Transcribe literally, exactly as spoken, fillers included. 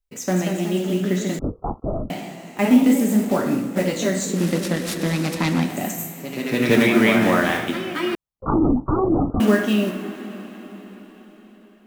from a uniquely Christian. I think this is important for the church to be the church during a time like this. Couldn't agree more. Working